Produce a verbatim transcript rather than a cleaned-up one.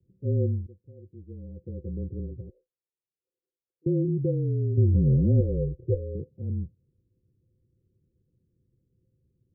And the product was going out for like a month when I got it. So, so I'm